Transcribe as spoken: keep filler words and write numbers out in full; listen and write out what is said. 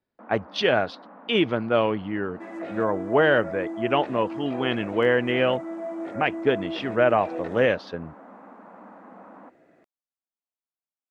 I just even though you're you're aware of it, you don't know who, when, and where, Neil. My goodness, you read off the list, and